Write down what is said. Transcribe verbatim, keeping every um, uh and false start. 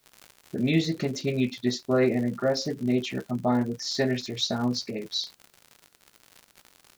The music continued to display an aggressive nature combined with sinister soundscapes.